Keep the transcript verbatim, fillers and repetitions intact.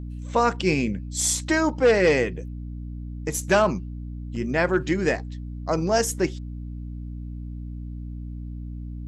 fucking stupid. It's dumb. You never do that unless the